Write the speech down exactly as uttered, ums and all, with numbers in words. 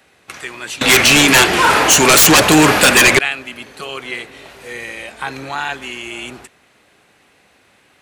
Una ciliegina sulla sua torta delle grandi vittorie eh, annuali.